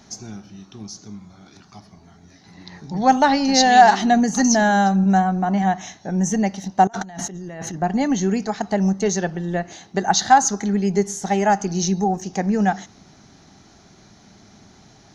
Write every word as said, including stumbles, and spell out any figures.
في تونس تم ايقافهم يعني؟ والله احنا مازلنا معناها مازلنا كيف انطلقنا في في البرنامج، يريدوا حتى المتاجره بالاشخاص وكل الوليدات الصغيرات اللي يجيبوهم في كاميونه